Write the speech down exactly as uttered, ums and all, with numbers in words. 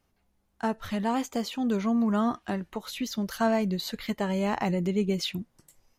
Après l'arrestation de Jean Moulin, elle poursuit son travail de secrétariat à la délégation.